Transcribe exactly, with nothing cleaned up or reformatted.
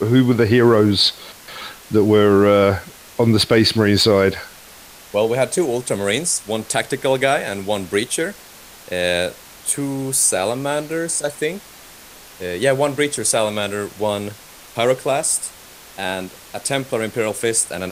who were the heroes that were uh, on the Space Marine side? Well, we had two Ultramarines, one tactical guy and one breacher. Uh, two salamanders, I think. Uh, yeah, one breacher salamander, one pyroclast, and a Templar Imperial Fist and an